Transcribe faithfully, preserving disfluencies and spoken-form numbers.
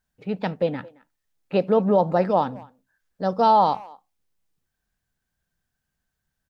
ที่จำเป็นอ่ะเก็บรวบรวมไว้ก่อนแล้วก็